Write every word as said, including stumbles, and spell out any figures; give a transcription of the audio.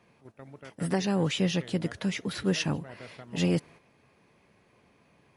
Zdarzało się, że kiedy ktoś usłyszał, że jest